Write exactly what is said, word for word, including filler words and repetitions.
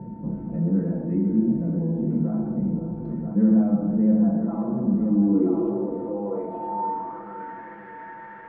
and internet safety, as well as human trafficking. There have, they have had thousands of school-aged